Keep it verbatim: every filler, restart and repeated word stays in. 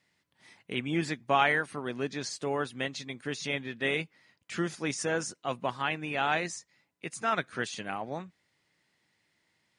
A music buyer for religious stores mentioned in Christianity Today truthfully says of Behind the Eyes, it's not a Christian album.